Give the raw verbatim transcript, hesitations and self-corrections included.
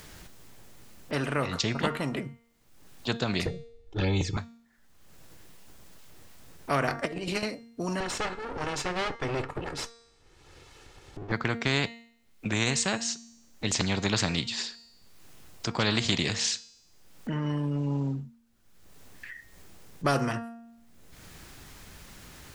El rock. ¿El J-pop? Rock and Yo también. La misma. Ahora, elige una saga, una saga de películas. Yo creo que de esas, El Señor de los Anillos. ¿Tú cuál elegirías? Mm, Batman.